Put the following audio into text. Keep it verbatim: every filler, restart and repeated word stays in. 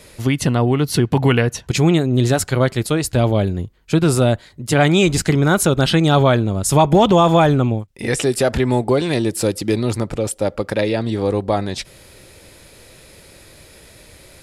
выйти на улицу и погулять. Почему не, нельзя скрывать лицо, если ты овальный? Что это за тирания и дискриминация в отношении овального? Свободу овальному! Если у тебя прямоугольное лицо, тебе нужно просто по краям его рубаночкой.